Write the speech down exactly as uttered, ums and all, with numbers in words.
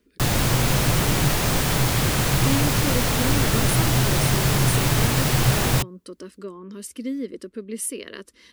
kontot Afghan har skrivit och publicerat